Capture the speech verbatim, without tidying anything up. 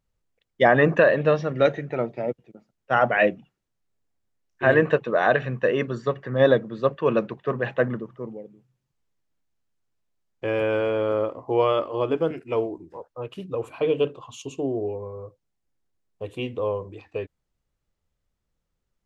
يعني انت انت مثلا دلوقتي انت لو تعبت مثلا تعب عادي، هل مم. انت بتبقى عارف انت ايه بالظبط مالك بالظبط، ولا الدكتور بيحتاج لدكتور برضه؟ آه هو غالبا لو اكيد لو في حاجه غير تخصصه، آه، اكيد اه بيحتاج.